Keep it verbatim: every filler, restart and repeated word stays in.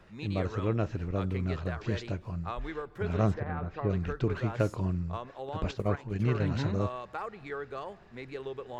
en Barcelona, celebrando una gran fiesta con una gran celebración litúrgica con la pastoral juvenil en la Sagrada.